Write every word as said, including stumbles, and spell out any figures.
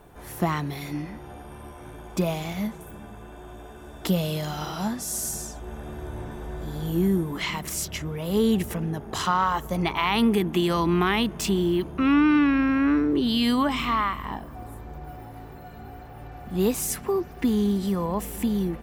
famine, death, chaos. You have strayed from the path and angered the Almighty. Mmm, you have. This will be your future.